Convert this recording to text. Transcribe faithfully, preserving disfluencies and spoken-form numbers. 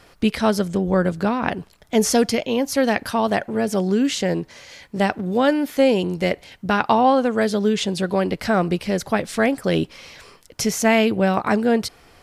because of the Word of God. And so to answer that call, that resolution, that one thing that by all of the resolutions are going to come, because quite frankly, to say, well, I'm going to